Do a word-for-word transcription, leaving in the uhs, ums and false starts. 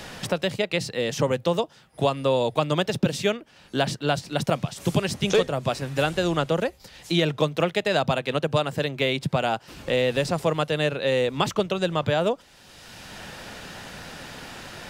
estrategia que es, eh, sobre todo, cuando, cuando metes presión, las, las, las trampas. Tú pones cinco ¿Sí? trampas en, delante de una torre y el control que te da para que no te puedan hacer engage, para eh, de esa forma tener eh, más control del mapeado,